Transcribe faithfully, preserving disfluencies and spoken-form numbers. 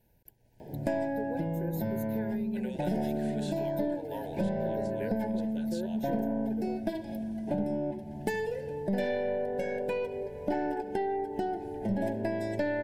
The waitress was carrying an abundance of